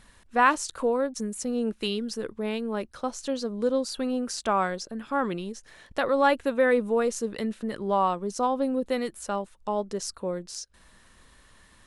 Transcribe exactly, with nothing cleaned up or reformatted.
Vast chords and singing themes that rang like clusters of little swinging stars, and harmonies that were like the very voice of infinite law, resolving within itself all discords.